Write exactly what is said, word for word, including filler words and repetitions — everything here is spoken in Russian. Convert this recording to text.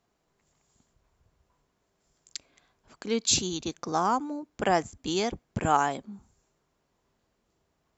включи рекламу про сберпрайм